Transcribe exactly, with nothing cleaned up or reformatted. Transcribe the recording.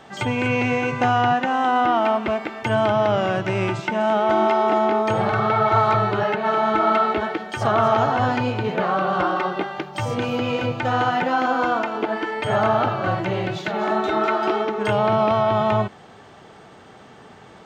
Sitaram Radhe Shyam Ram Sai Ram Sitaram Radhe Shyam Ram.